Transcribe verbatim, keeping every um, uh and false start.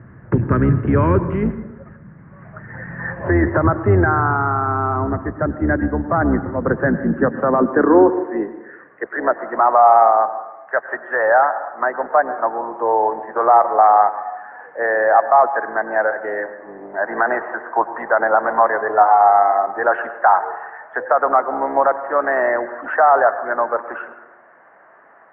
Appuntamenti oggi? Sì, stamattina una settantina di compagni sono presenti in piazza Walter Rossi, che prima si chiamava Piazza Egea, ma i compagni hanno voluto intitolarla eh, a Walter in maniera che mh, rimanesse scolpita nella memoria della, della città. C'è stata una commemorazione ufficiale a cui hanno partecipato